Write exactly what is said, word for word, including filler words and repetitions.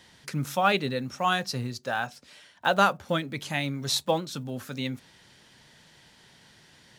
confided in prior to his death, at that point became responsible for the